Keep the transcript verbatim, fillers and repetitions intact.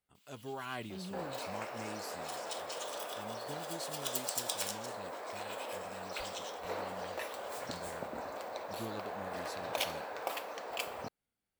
a variety of sorts. Mark Macy's. And I'm going to do some more research. I know that Cash and Banana Republic are on there. Do a little bit more research, but